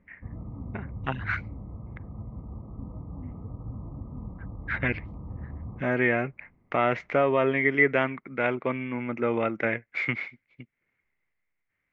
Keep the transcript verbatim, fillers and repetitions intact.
अरे अरे यार, पास्ता उबालने के लिए दाल दाल कौन मतलब उबालता है?